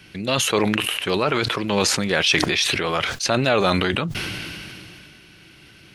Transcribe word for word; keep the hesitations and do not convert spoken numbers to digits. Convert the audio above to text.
Bundan sorumlu tutuyorlar ve turnuvasını gerçekleştiriyorlar. Sen nereden duydun?